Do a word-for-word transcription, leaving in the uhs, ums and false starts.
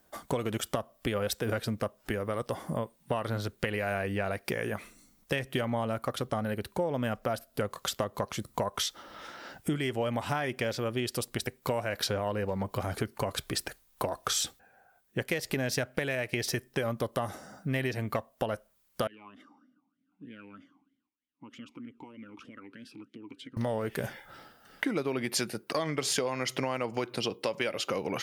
kolmekymmentäyksi tappioa ja sitten yhdeksän tappioa vielä tuon varsinaisen peliajan jälkeen. Ja tehtyjä maaleja kaksisataaneljäkymmentäkolme ja päästettyjä kaksisataakaksikymmentäkaksi. Ylivoima häikäisevä viisitoista pilkku kahdeksan ja alivoima kahdeksankymmentäkaksi pilkku kaksi. Ja keskinäisiä pelejäkin sitten on tota nelisen kappaletta. Joo, joo. Onko se meni kolme yksi Vargokenssille tulkitsiko? No oikein. Kyllä tulkitsit, että Anders on onnistunut aina voittonsa ottaa vieraskaukolossa